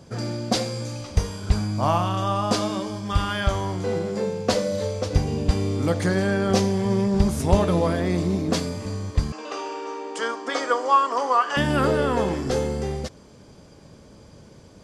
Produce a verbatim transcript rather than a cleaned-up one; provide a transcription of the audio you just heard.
of my own, looking for the way to be the one who I am.